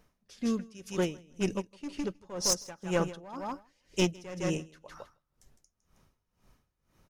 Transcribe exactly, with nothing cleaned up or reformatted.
Cloud d'Ivry, il occupe le poste derrière toi et derrière toi.